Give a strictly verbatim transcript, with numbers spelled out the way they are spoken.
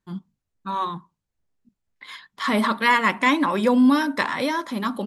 Ờ. Thì thật ra là cái nội dung á, kể á, thì nó cũng